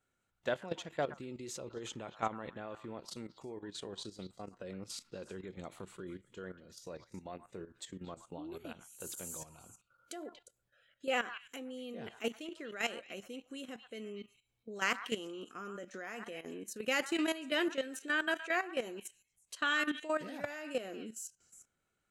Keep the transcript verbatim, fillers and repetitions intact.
definitely check out D and D celebration dot com right now if you want some cool resources and fun things that they're giving out for free during this like month or two month long nice. event that's been going on. Dope. Yeah, I mean, yeah. I think you're right. I think we have been lacking on the dragons. We got too many dungeons, not enough dragons. Time for yeah. the dragons.